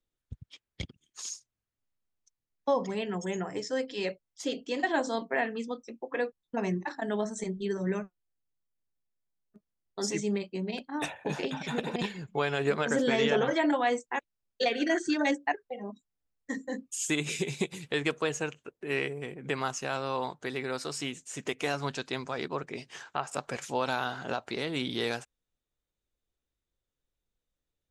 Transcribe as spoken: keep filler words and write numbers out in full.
Oh, bueno, bueno, eso de que sí, tienes razón, pero al mismo tiempo creo que es una ventaja, no vas a sentir dolor. Entonces, Sí. si me quemé, ah, ok, me quemé. Bueno, yo me Entonces, la- el dolor refería, ya no va a estar. La herida sí va a estar, pero sí, es que puede ser eh, demasiado peligroso si, si te quedas mucho tiempo ahí porque hasta perfora la piel y llegas